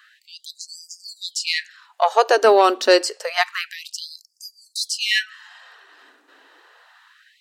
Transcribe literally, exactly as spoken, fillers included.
ochotę dołączyć, to jak najbardziej dołączcie.